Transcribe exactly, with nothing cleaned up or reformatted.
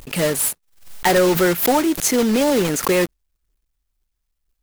because at over forty-two million square